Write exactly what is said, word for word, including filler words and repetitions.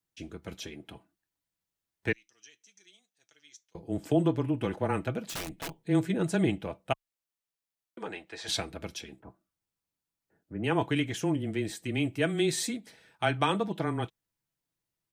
cinque per cento. Per i progetti green è previsto un fondo perduto al quaranta per cento e un finanziamento a tasso permanente sessanta per cento. Veniamo a quelli che sono gli investimenti ammessi. Al bando potranno